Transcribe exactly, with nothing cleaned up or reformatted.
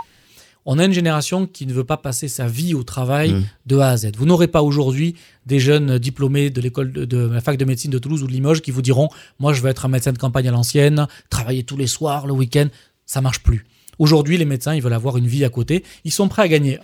On a une génération qui ne veut pas passer sa vie au travail mmh. de A à Z. Vous n'aurez pas aujourd'hui des jeunes diplômés de l'école de, de la fac de médecine de Toulouse ou de Limoges qui vous diront « Moi, je veux être un médecin de campagne à l'ancienne, travailler tous les soirs, le week-end. » Ça ne marche plus. Aujourd'hui, les médecins, ils veulent avoir une vie à côté. Ils sont prêts à gagner